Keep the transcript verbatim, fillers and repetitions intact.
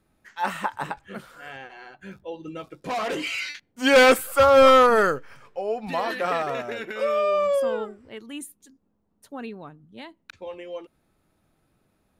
Old enough to party. Yes, sir. Oh my god. So at least twenty-one, yeah? twenty-one.